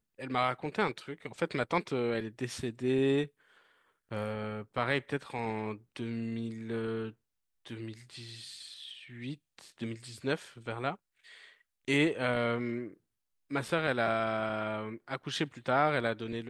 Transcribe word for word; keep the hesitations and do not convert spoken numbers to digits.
Elle m'a raconté un truc. En fait, ma tante, euh, elle est décédée, euh, pareil, peut-être en deux mille, euh, deux mille dix-huit, deux mille dix-neuf, vers là. Et euh, ma sœur, elle a accouché plus tard, elle a donné